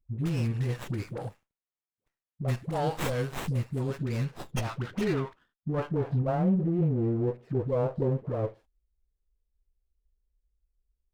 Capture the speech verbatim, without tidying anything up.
being this prequel. Like Paul says, in Philippians chapter two, what was mind in you which was also in Christ.